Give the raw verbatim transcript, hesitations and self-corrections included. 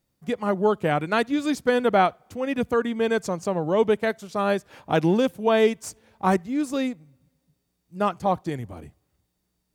get my workout. And I'd usually spend about twenty to thirty minutes on some aerobic exercise. I'd lift weights. I'd usually not talk to anybody.